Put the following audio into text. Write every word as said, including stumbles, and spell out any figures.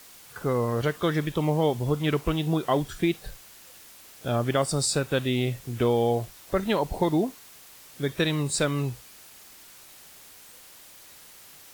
řekl, že by to mohlo vhodně doplnit můj outfit. Vydal jsem se tedy do prvního obchodu, ve kterém jsem